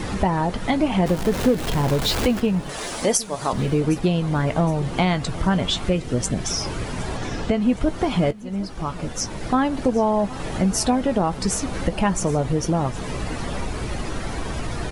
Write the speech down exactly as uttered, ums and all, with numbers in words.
bad and ahead of the good cabbage, thinking, this will help me to regain my own and to punish faithlessness. Then he put the heads in his pockets, climbed the wall, and started off to seek the castle of his love.